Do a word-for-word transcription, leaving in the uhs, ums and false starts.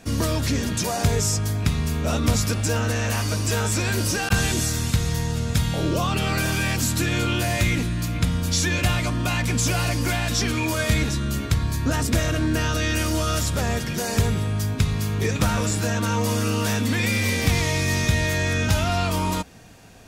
Broken twice, I must have done it half a dozen times. I wonder if it's too late. Should I go back and try to graduate? Life's better now than it was back then. If I was them, I wouldn't let me